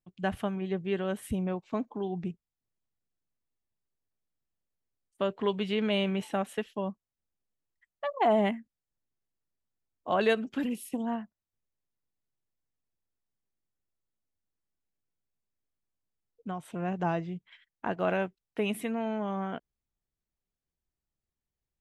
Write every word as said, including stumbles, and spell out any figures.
da família virou assim meu fã-clube. Fã-clube de memes, só se for. É, olhando por esse lado. Nossa, é verdade. Agora pense numa.